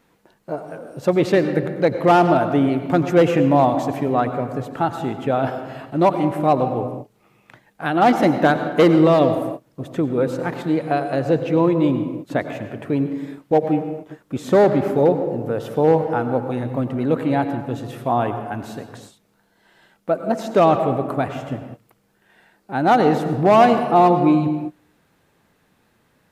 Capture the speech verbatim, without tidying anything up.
Uh, so we say that the, the grammar, the punctuation marks, if you like, of this passage are, are not infallible. And I think that in love, those two words, actually uh, as a joining section between what we, we saw before in verse four and what we are going to be looking at in verses five and six. But let's start with a question. And that is, why are we